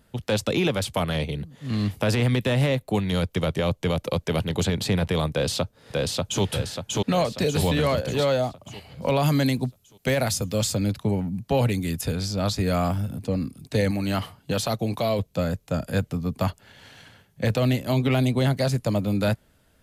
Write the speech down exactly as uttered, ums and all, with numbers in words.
suhteesta Ilves-faneihin. Mm. Tai siihen, miten he kunnioittivat ja ottivat, ottivat niin kuin siinä tilanteessa teessä, suteessa. suteessa no tietysti joo, joo, ja ollaanhan me niin kuin perässä tuossa nyt, kun pohdinkin itse asiassa asiaa tuon Teemun ja, ja Sakun kautta, että, että, tota, että on, on kyllä niin kuin ihan käsittämätöntä, että